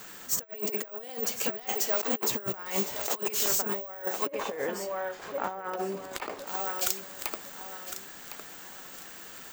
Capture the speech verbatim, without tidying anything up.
starting to go in to connect to the turbine, we'll get some more pictures. Um, um,